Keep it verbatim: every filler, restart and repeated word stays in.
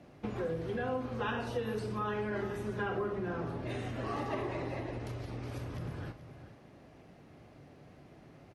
You know, lashes, liner, this is not working out.